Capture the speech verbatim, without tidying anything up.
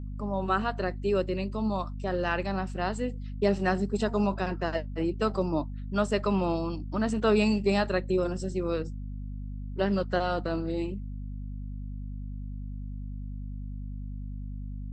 como más atractivo, tienen como que alargan las frases y al final se escucha como cantadito, como, no sé, como un, un acento bien, bien atractivo, no sé si vos lo has notado también.